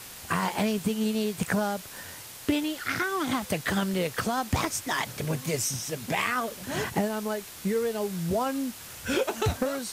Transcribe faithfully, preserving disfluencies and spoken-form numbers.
Uh, anything you need at the club? Benny, I don't have to come to the club. That's not what this is about. And I'm like, you're in a one person